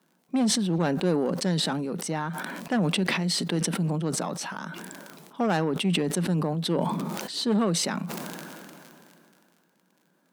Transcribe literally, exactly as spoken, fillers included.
面试主管对我赞赏有加，但我却开始对这份工作找茬。后来我拒绝这份工作，事后想，